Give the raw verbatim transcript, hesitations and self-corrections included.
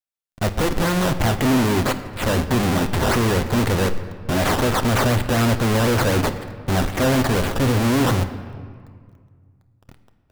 I put down my pack in the weeds, so I didn't like to see or think of it, and I stretched myself down at the water's edge, and I fell into a fit of musing.